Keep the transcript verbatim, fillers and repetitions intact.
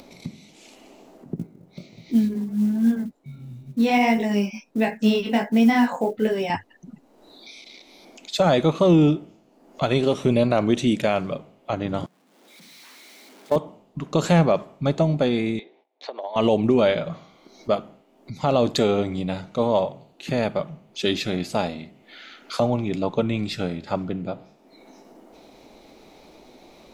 อืมแย่เลยแบบนี้แบบไม่น่าคบเลยอ่ะใช่ก็คืออันนี้ก็คือแนะนำวิธีการแบบอันนี้เนาะลดก็แค่แบบไม่ต้องไปสนองอารมณ์ด้วยอะแบบถ้าเราเจออย่างนี้นะก็แค่แบบเฉยๆใส่เขาหงุดหงิดเราก็นิ่งเฉยทำเป็นแบบ